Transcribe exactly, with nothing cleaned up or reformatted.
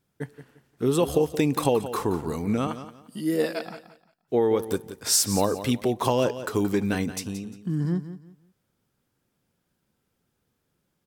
There was a whole thing called Corona. Yeah. Or what the smart people call it, COVID nineteen. Mm-hmm.